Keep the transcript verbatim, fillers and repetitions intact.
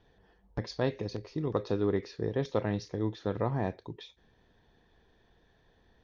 Läks väikeseks iluprotseduuriks või restoranist ka juuks veel raha jätkuks?